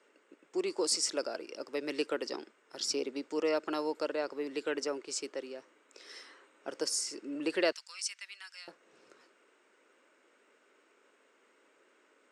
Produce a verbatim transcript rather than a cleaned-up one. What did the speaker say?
पूरी कोशिश लगा रही है कि भाई मैं लिकट जाऊँ, और शेर भी पूरे अपना वो कर रहा है कि भाई लिकट जाऊँ किसी तरिया, और तो लिकड़ा तो कोई से भी ना गया।